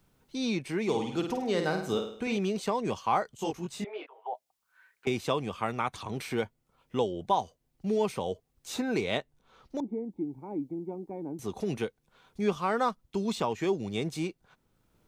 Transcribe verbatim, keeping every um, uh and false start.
一直有一个中年男子对一名小女孩做出亲密动作，给小女孩拿糖吃，搂抱、摸手、亲脸。目前警察已经将该男子控制。女孩呢读小学五年级，